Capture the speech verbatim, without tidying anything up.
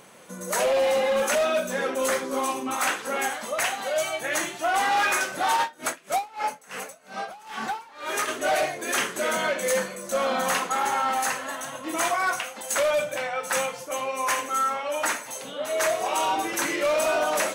the devil's on my track. And he tried to talk me up. To make this journey somehow. You know what? But there's a storm out on the hill.